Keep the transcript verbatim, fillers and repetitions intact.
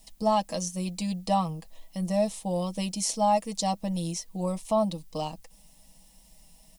black as they do dung, and therefore they dislike the Japanese who are fond of black.